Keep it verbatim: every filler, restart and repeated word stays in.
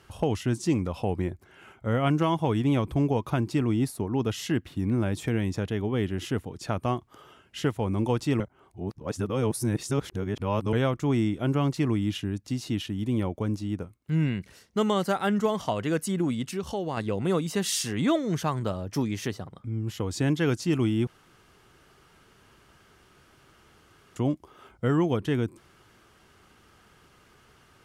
后视镜的后面，而安装后一定要通过看记录仪所录的视频来确认一下这个位置是否恰当，是否能够记录。而要注意安装记录仪时机器是一定要关机的。嗯，那么在安装好这个记录仪之后啊，有没有一些使用上的注意事项呢？嗯，首先这个记录仪中，而如果这个